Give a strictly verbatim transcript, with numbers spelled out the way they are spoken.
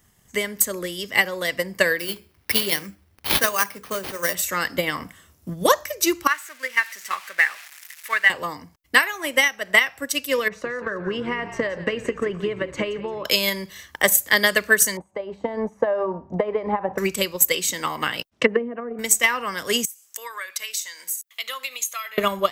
them to leave at eleven thirty p.m. so I could close the restaurant down. What could you possibly have to talk about for that long? Not only that, but that particular server, we had to basically give a table in a, another person's station, so they didn't have a three-table station all night because they had already missed out on at least four rotations. And don't get me started on what